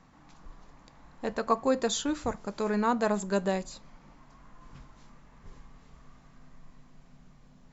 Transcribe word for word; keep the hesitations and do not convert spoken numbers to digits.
это какой то шифр который надо разгадать